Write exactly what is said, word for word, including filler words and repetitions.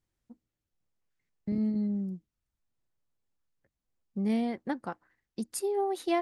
うーん。ね、なんか、一応日焼